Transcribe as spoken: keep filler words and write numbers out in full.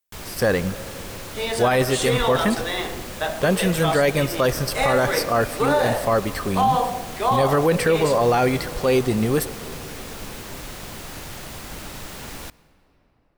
Setting. Why is it important? Dungeons and Dragons licensed products are few and far between. Neverwinter will allow you to play the newest